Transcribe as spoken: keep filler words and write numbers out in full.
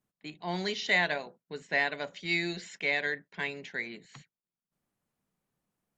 The only shadow was that of a few scattered pine trees.